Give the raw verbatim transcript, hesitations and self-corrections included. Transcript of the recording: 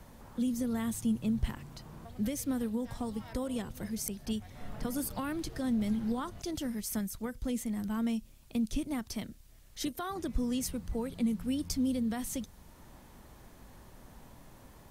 leaves a lasting impact. This mother we'll call Victoria for her safety tells us armed gunmen walked into her son's workplace in Adame and kidnapped him. She filed a police report and agreed to meet investigators.